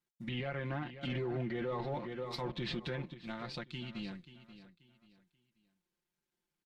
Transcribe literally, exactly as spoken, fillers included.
Bigarrena hiru egun geroago jaurti zuten Nagasaki hirian.